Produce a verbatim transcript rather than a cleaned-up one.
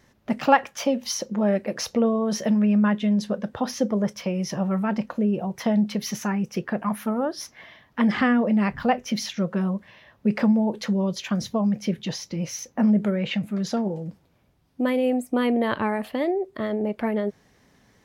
The collective's work explores and reimagines what the possibilities of a radically alternative society can offer us, and how in our collective struggle we can walk towards transformative justice and liberation for us all. My name's Maimuna Arafin and my pronouns